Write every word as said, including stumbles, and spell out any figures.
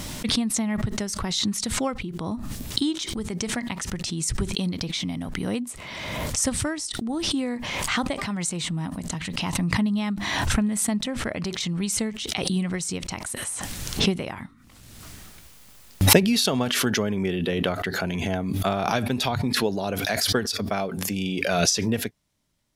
Cancer Center put those questions to four people, each with a different expertise within addiction and opioids. So first, we'll hear how that conversation went with Doctor Catherine Cunningham from the Center for Addiction Research at University of Texas. Here they are. Thank you so much for joining me today, Doctor Cunningham. Uh, I've been talking to a lot of experts about the uh, significant